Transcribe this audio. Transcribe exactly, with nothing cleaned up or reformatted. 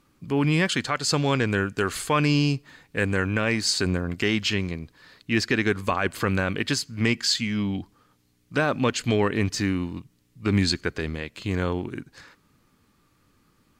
But when you actually talk to someone and they're they're funny and they're nice and they're engaging and you just get a good vibe from them, it just makes you that much more into the music that they make. You know,